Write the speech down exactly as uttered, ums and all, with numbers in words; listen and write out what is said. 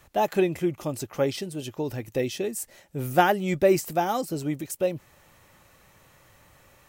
That could include consecrations, which are called hekdeshos, value-based vows, as we've explained.